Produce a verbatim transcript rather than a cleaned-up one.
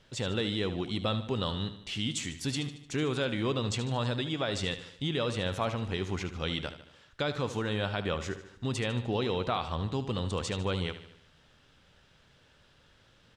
险类业务一般不能提取资金，只有在旅游等情况下的意外险、医疗险发生赔付是可以的。该客服人员还表示，目前国有大行都不能做相关业务。